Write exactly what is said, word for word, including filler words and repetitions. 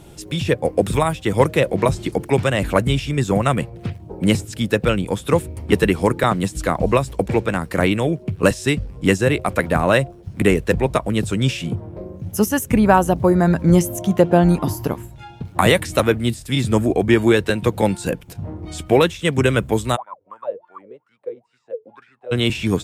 spíše o obzvláště horké oblasti obklopené chladnějšími zónami. Městský tepelný ostrov je tedy horká městská oblast obklopená krajinou, lesy, jezery a tak dále, kde je teplota o něco nižší. Co se skrývá za pojmem městský tepelný ostrov? A jak stavebnictví znovu objevuje tento koncept? Společně budeme poznávat nové pojmy týkající se udržitelnějšího